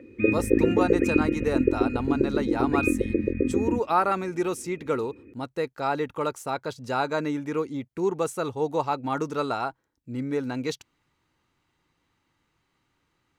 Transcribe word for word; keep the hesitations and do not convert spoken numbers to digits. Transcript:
bus ತುಂಬಾನೇ ಚೆನ್ನಾಗಿದೆ ಅಂತ ನಮ್ಮನ್ನೆಲ್ಲ ಯಾಮಾರ್ಸಿ, ಚೂರೂ ಆರಾಮಿಲ್ದಿರೋ ಸೀಟ್ಗಳು ಮತ್ತೆ ಕಾಲಿಟ್ಕೊಳಕ್ ಸಾಕಷ್ಟ್ ಜಾಗನೇ ಇಲ್ದಿರೋ ಈ ಟೂರ್ ಬಸ್ಸಲ್ಲ್ ಹೋಗೋ ಹಾಗ್ ಮಾಡುದ್ರಲ್ಲ, ನಿಮ್ಮೇಲ್ ನಂಗೆಷ್ಟ್